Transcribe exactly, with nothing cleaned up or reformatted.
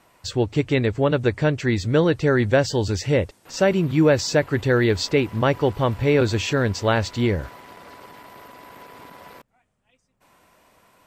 will kick in if one of the country's military vessels is hit, citing U S Secretary of State Michael Pompeo's assurance last year.